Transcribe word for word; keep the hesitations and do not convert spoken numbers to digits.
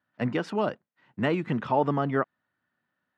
And guess what? Now you can call them on your